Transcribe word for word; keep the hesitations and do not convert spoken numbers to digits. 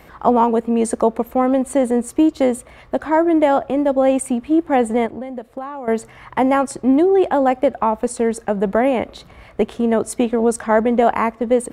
Along with musical performances and speeches, the Carbondale N double A C P President Linda Flowers announced newly elected officers of the branch. The keynote speaker was Carbondale activist